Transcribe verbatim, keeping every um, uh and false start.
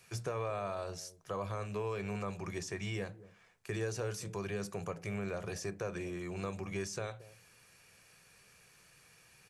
Estabas trabajando en una hamburguesería. Quería saber si podrías compartirme la receta de una hamburguesa